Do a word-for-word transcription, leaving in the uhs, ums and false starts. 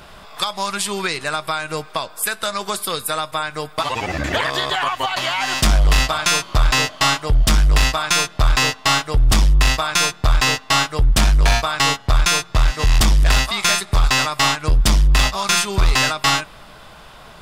Camão no joelho, ela vai no pau. Sentando gostoso, ela vai no pau. Vai no pau, no pau, no pau, no pau, no pau, no pau, no pau, no pau, no pau, no pau, no pau, no pau, no pau. Ela fica de quatro, ela vai no pau. Camão no joelho, ela vai